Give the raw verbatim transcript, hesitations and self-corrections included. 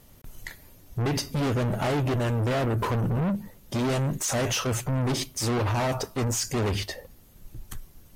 Mit ihren eigenen Werbekunden gehen Zeitschriften nicht so hart ins Gericht.